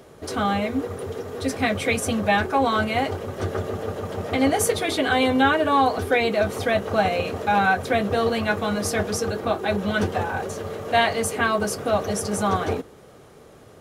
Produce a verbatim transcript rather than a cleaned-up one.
time, just kind of tracing back along it. And in this situation, I am not at all afraid of thread play, uh, thread building up on the surface of the quilt. I want that. That is how this quilt is designed.